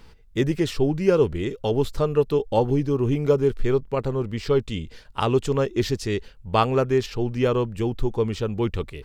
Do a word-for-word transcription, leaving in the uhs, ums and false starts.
এদিকে সৌদি আরবে অবস্থানরত অবৈধ রোহিঙ্গাদের ফেরত পাঠানোর বিষয়টি আলোচনায় এসেছে বাংলাদেশ সৌদি আরব যৌথ কমিশন বৈঠকে